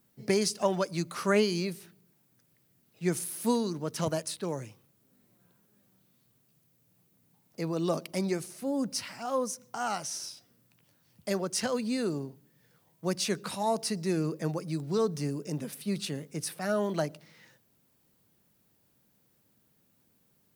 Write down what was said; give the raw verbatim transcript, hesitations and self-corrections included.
based on what you crave, your food will tell that story. It will look. And your food tells us and will tell you what you're called to do and what you will do in the future. It's found like